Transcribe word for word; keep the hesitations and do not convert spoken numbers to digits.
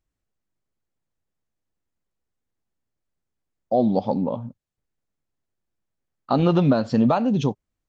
Allah Allah. Anladım ben seni. Bende de çok